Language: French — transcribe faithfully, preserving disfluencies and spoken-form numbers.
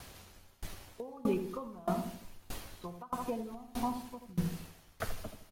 Aux les communs sont partiellement transformés.